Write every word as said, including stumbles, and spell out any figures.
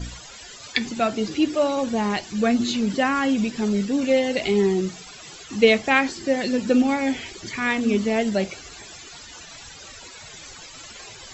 It's about these people that once you die, you become rebooted, and they're faster. The, the more time you're dead, like,